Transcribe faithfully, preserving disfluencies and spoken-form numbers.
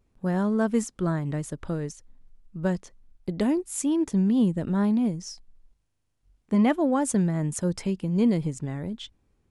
Well, love is blind, I suppose, but it don't seem to me that mine is. There never was a man so taken in at his marriage.